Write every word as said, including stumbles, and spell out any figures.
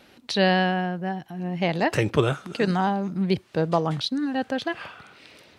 det hele. Tenk på det. Kunne vippe balansen, rett og slett.